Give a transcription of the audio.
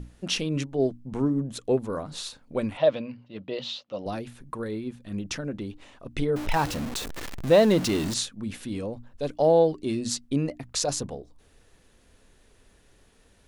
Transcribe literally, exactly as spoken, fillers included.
unchangeable broods over us, when heaven, the abyss, the life, grave, and eternity appear patent, then it is, we feel, that all is inaccessible.